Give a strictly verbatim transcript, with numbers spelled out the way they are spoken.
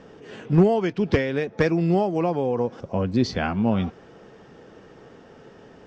Nuove tutele per un nuovo lavoro. Oggi siamo in